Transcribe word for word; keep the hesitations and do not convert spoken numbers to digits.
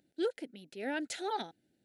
Look at me, dear, I'm tall.